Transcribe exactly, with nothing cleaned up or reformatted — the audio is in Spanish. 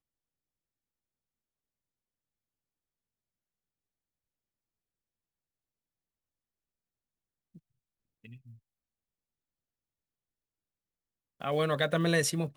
Ah, bueno, acá también le decimos